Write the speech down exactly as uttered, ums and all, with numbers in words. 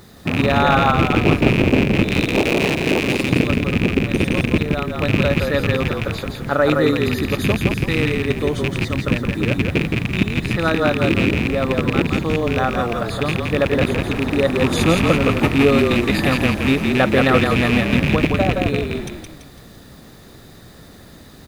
Ya se dan cuenta de ser de otra persona a raíz de la situación de, de toda su posición preventiva, y se va a debatir el día dos de marzo la revocación de la pena sustitutiva de expulsión con el objetivo de que se cumplir la pena originalmente impuesta.